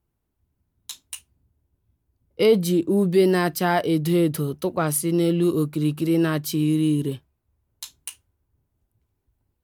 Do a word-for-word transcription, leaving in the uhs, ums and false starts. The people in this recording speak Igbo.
E ji ube na-acha edo edo tụkwasị n'elu okirikiri na-acha ire ire.